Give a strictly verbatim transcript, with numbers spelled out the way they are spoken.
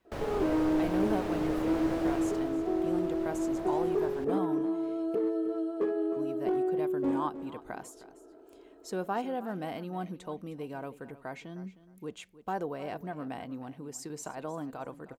I know that when you're feeling depressed, and feeling depressed is all you've ever known, I believe that you could ever not be depressed. So if I had ever met anyone who told me they got over depression, which, by the way, I've never met anyone who was suicidal and got over depression,